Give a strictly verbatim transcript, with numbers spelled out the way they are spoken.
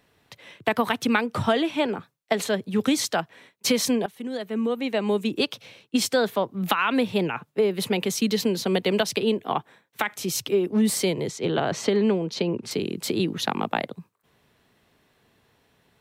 der går rigtig mange kolde hænder, altså jurister, til sådan at finde ud af, hvad må vi, hvad må vi ikke, i stedet for varme hænder, øh, hvis man kan sige det sådan, som er dem, der skal ind og faktisk øh, udsendes eller sælge nogle ting til, til E U-samarbejdet.